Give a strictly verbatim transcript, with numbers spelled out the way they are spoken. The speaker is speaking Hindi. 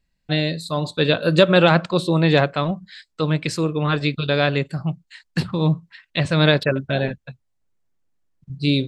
मैं सॉन्ग्स पे जा, जब मैं रात को सोने जाता हूँ तो मैं किशोर कुमार जी को लगा लेता हूँ। तो ऐसा मेरा चलता रहता है। जी